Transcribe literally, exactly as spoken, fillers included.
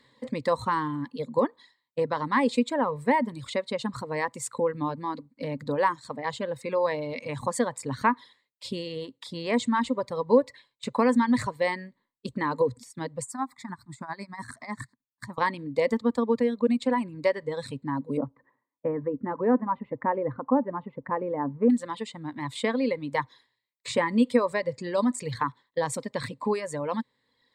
מתוך הארגון. ברמה האישית של העובד, אני חושבת שיש שם חוויית תסכול מאוד מאוד גדולה, חוויה של אפילו חוסר הצלחה, כי, כי יש משהו בתרבות שכל הזמן מכוון התנהגות. זאת אומרת, בסוף כשאנחנו שואלים איך, איך חברה נמדדת בתרבות הארגונית שלה, היא נמדדת דרך התנהגויות. והתנהגויות זה משהו שקל לי לחכות, זה משהו שקל לי להבין, זה משהו שמאפשר לי למידה. כשאני כעובדת לא מצליחה לעשות את החיקוי הזה, או לא